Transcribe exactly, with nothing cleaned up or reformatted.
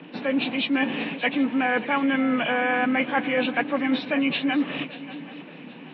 Spędziliśmy w takim pełnym make-upie, że tak powiem, scenicznym.